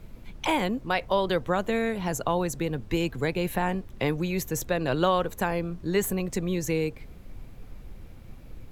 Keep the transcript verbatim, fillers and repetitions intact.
And my older brother has always been a big reggae fan, and we used to spend a lot of time listening to music.